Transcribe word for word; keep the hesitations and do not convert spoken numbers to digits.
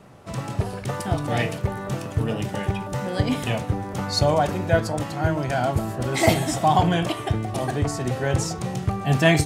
Oh, great. Really great. Really? Yeah. So I think that's all the time we have for this installment of Big City Grits. And thanks